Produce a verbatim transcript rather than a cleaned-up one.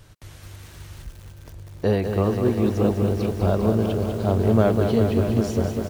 گاز بگیر زبونت رو پروانه جون، همه مردا که اینجوری نیستن.